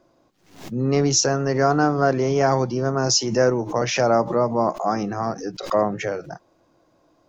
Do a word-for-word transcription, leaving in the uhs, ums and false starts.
نویسندگان اولیه یهودی و مسیحی در اروپا شراب را با آیینها ادغام کردند.